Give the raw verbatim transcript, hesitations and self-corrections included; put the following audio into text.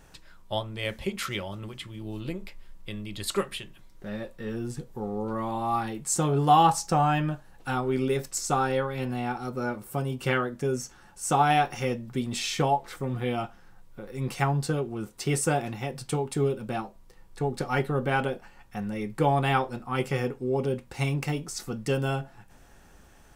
on their Patreon, which we will link in the description. That is right. So last time uh, we left Saya and our other funny characters. Saya had been shocked from her encounter with Tessa and had to talk to it about talk to Aika about it, and they had gone out and Aika had ordered pancakes for dinner.